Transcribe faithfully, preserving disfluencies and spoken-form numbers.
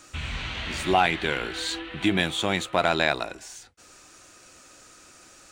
Sliders, dimensões paralelas.